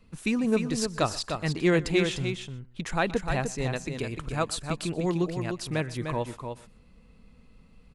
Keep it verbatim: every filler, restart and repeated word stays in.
Feeling of disgust and irritation, he tried to pass in at the gate without speaking or looking at Smerdyakov.